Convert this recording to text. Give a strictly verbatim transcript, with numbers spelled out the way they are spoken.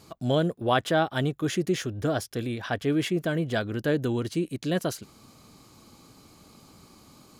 मन, वाचा आनी कशी ती शुध्द आसतली हाचेविशीं तांणी जागृताय दवरची इतलेंच आसलें.